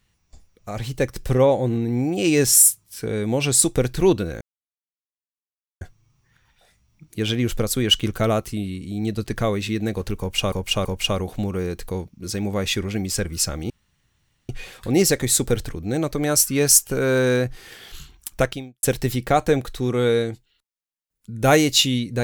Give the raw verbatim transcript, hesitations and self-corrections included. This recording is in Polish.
Architekt Pro, on nie jest może super trudny. Jeżeli już pracujesz kilka lat i, i nie dotykałeś jednego tylko obszaru, obszaru, obszaru chmury, tylko zajmowałeś się różnymi serwisami, on nie jest jakoś super trudny, natomiast jest e, takim certyfikatem, który daje ci, daje